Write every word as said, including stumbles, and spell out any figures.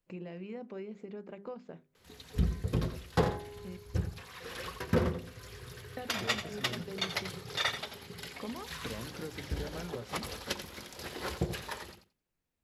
que la vida podía ser otra cosa. ¿Cómo? Tron, creo que se llama algo así.